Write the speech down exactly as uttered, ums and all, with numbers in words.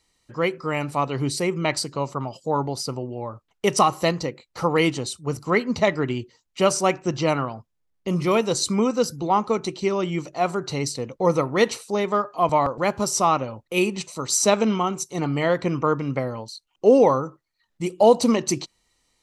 great-grandfather who saved Mexico from a horrible civil war. It's authentic, courageous, with great integrity, just like the General. Enjoy the smoothest Blanco tequila you've ever tasted, or the rich flavor of our Reposado, aged for seven months in American bourbon barrels, or the ultimate tequila